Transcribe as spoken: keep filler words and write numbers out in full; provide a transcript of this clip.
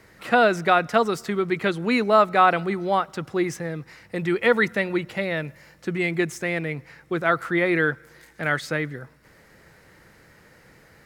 because God tells us to, but because we love God and we want to please him and do everything we can to be in good standing with our Creator and our Savior.